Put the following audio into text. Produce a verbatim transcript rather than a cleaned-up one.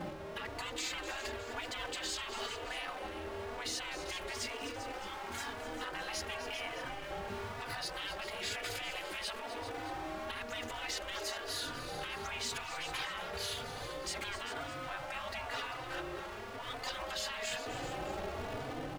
Together, we're building hope. One conversation.